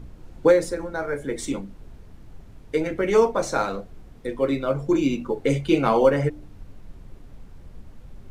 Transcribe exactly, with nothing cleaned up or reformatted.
puede ser una reflexión. En el periodo pasado, el coordinador jurídico es quien ahora es el